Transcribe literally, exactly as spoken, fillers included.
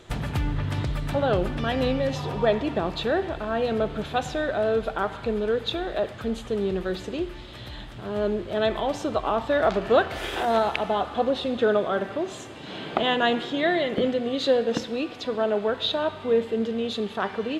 Hello, my name is Wendy Belcher. I am a professor of African literature at Princeton University. Um, and I'm also the author of a book uh, about publishing journal articles. And I'm here in Indonesia this week to run a workshop with Indonesian faculty